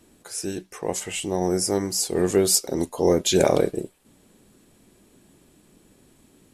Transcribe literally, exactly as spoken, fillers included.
Professionalism, service and collegiality.